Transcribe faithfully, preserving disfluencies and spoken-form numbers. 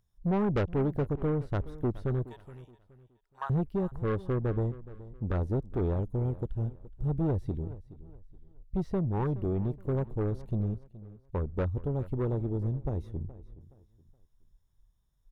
মই বাতৰি কাকতৰ ছাবস্ক্ৰিপশ্যন এখনত মাহেকীয়া খৰচৰ বাবে বাজেট তৈয়াৰ কৰাৰ কথা ভাবি আছিলোঁ। পিছে মই দৈনিক কৰা খৰচখিনি অব্যাহত ৰাখিব লাগিব যেন পাইছোঁ।